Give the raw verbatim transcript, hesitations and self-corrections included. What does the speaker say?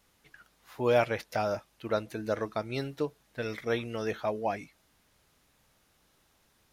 Fue arrestada durante el derrocamiento del Reino de Hawái.